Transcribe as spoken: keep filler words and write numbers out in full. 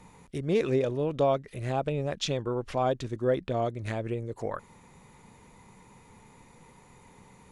Immediately, a little dog inhabiting that chamber replied to the great dog inhabiting the court.